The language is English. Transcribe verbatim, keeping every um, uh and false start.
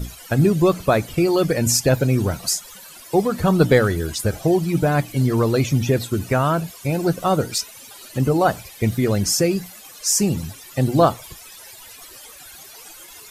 A new book by Caleb and Stephanie Rouse. Overcome the barriers that hold you back in your relationships with God and with others, and delight in feeling safe, seen, and loved.